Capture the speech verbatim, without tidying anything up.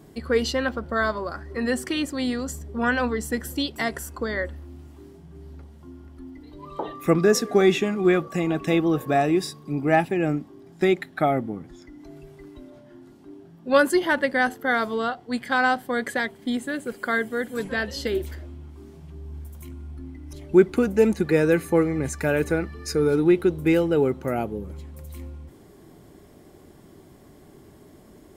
Equation of a parabola. In this case, we used one over sixty x squared. From this equation, we obtain a table of values and graph it on thick cardboard. Once we had the graphed parabola, we cut out four exact pieces of cardboard with that shape. We put them together, forming a skeleton so that we could build our parabola.